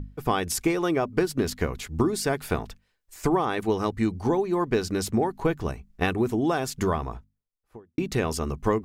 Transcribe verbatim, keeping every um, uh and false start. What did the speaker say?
Certified Scaling Up Business Coach Bruce Eckfeldt. Thrive will help you grow your business more quickly and with less drama. For details on the program,